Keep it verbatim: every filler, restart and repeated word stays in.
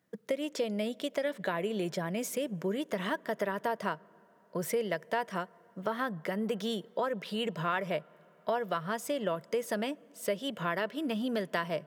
उत्तरी चेन्नई की तरफ गाड़ी ले जाने से बुरी तरह कतराता था। उसे लगता था वहाँ गंदगी और भीड़ भाड़ है और वहाँ से लौटते समय सही भाड़ा भी नहीं मिलता है।